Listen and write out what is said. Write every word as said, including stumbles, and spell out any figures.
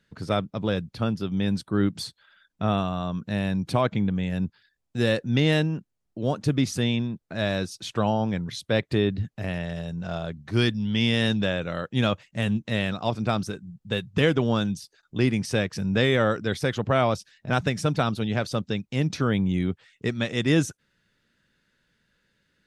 because I've, I've led tons of men's groups um, and talking to men, that men want to be seen as strong and respected and uh, good men that are, you know, and, and oftentimes that, that they're the ones leading sex and they are their sexual prowess. And I think sometimes when you have something entering you, it may, it is